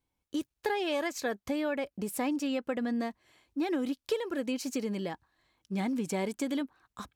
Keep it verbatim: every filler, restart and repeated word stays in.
ഇത്രയേറെ ശ്രദ്ധയോടെ ഡിസൈൻ ചെയ്യപ്പെടുമെന്ന് ഞാൻ ഒരിക്കലും പ്രതീക്ഷിച്ചിരുന്നില്ല. ഞാൻ വിചാരിച്ചതിലും